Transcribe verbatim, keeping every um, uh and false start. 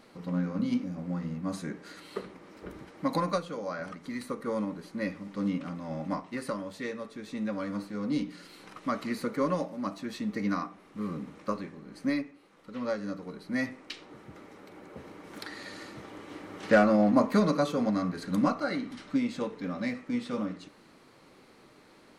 ことのように思います。まあ、この箇所はやはりキリスト教のですね、本当にあの、まあ、イエス様の教えの中心でもありますように、まあ、キリスト教の、まあ、中心的な部分だということですね。とても大事なところですね。であのまあ、今日の箇所もなんですけど、マタイ福音書っていうのはね、福音書の一